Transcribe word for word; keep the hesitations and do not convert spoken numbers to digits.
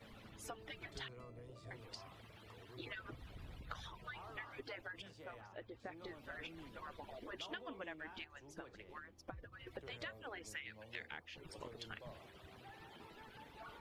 something attached. You know, calling neurodivergent folks a defective version of normal, which no one would ever do in so many words, by the way, but they definitely say it with their actions all the time.